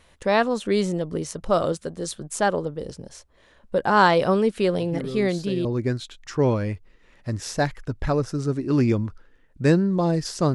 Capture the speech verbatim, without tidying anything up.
Travels reasonably supposed that this would settle the business, but I, only feeling that here indeed sail against Troy, and sack the palaces of Ilium, then my son